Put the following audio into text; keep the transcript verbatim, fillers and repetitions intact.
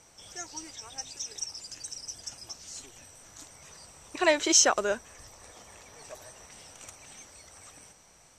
这红血肠还吃不了。你看那一批小的。